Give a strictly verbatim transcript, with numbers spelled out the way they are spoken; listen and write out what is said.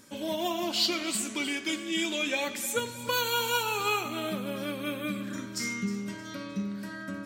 Ваше зблідніло, як смерть,